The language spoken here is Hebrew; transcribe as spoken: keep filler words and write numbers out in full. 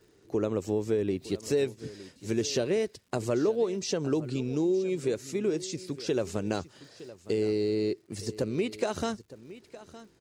כולם לבוא ולהתייצב ולשרת, אבל לא רואים שם לא גינוי ואפילו איזושהי סוג של הבנה. וזה תמיד ככה?